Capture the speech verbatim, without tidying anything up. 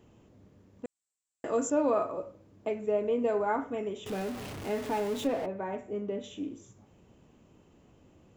Also will examine the wealth management and financial advice industries